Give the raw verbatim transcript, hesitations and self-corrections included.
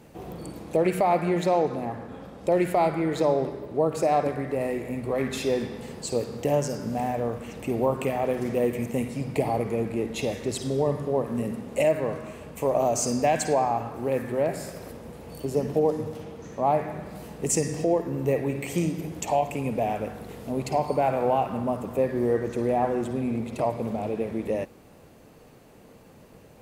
thirty-five years old now. thirty-five years old, works out every day, in great shape. So it doesn't matter if you work out every day, if you think you got to go get checked. It's more important than ever for us. And that's why red dress is important, right? It's important that we keep talking about it. And we talk about it a lot in the month of February, but the reality is we need to be talking about it every day.